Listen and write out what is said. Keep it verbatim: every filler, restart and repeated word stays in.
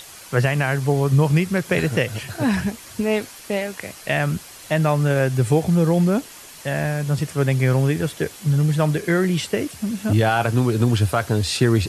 We zijn daar bijvoorbeeld nog niet met P D T. nee, nee oké. Okay. Um, en dan uh, de volgende ronde. Uh, dan zitten we denk ik in ronde drie. Dat, is de, dat noemen ze dan de early stage? Ja, dat noemen, dat noemen ze vaak een Series